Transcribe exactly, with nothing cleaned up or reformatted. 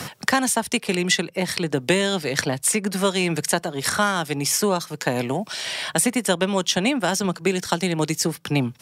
כאן אספתי כלים של איך לדבר ואיך להציג דברים, וקצת עריכה וניסוח וכאלו. עשיתי את זה הרבה מאוד שנים, ואז במקביל התחלתי ללמוד עיצוב פנים.